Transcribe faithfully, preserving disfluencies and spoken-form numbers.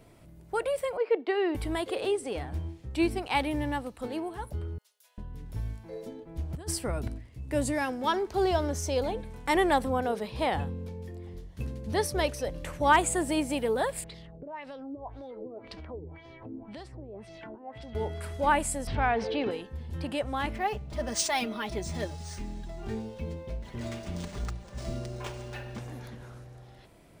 What do you think we could do to make it easier? Do you think adding another pulley will help? This rope goes around one pulley on the ceiling and another one over here. This makes it twice as easy to lift, but I have a lot more work to pull. This means I have to walk twice as far as Dewey to get my crate to the same height as his.